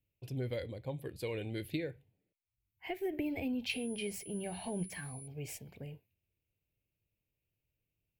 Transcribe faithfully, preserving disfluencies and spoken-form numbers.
to move out of my comfort zone and move here. Have there been any changes in your hometown recently?